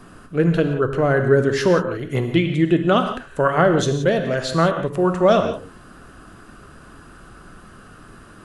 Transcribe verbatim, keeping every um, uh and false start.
Linton replied rather shortly, "Indeed you did not, for I was in bed last night before twelve."